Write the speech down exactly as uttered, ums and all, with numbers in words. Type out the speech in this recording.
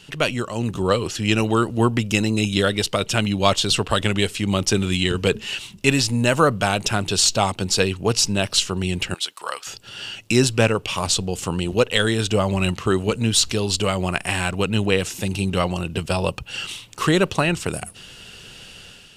Think about your own growth. You know, we're we're beginning a year. I guess by the time you watch this, we're probably going to be a few months into the year, but it is never a bad time to stop and say, what's next for me in terms of growth? Is better possible for me? What areas do I want to improve? What new skills do I want to add? What new way of thinking do I want to develop? Create a plan for that.